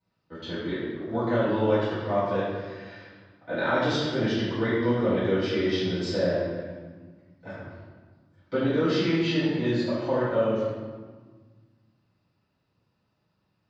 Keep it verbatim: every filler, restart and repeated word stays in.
or to get work out a little extra profit. And I just finished a great book on negotiation that said, um, but negotiation is a part of